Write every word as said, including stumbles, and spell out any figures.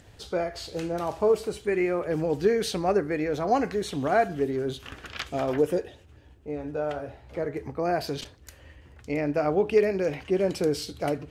specs, and then I'll post this video, and we'll do some other videos. I want to do some riding videos uh, with it, and uh, got to get my glasses, and uh, we'll get into get into. I,